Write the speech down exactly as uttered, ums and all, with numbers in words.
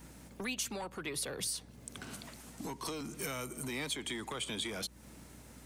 reach more producers? Well, clearly, uh, the answer to your question is yes.